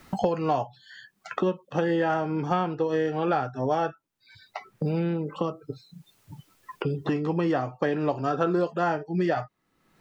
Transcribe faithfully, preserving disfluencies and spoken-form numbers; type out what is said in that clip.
คนหรอกก็พยายามห้ามตัวเองแล้วแหละแต่ว่าอืมก็จริงๆก็ไม่อยากเป็นหรอกนะถ้าเลือกได้ก็ไม่อยาก